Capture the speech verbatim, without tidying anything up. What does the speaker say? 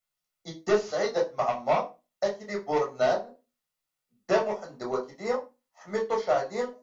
إدى سعيد معمر أكني بورنان دا محمد وكدي حميطو شعلي